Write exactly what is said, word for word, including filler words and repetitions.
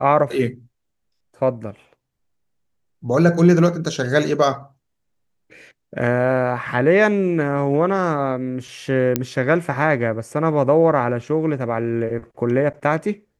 اعرف. ايه؟ اتفضل. بقول لك قول لي دلوقتي انت شغال ايه بقى؟ أه حاليا هو انا مش مش شغال في حاجه، بس انا بدور على شغل تبع ال- الكليه بتاعتي.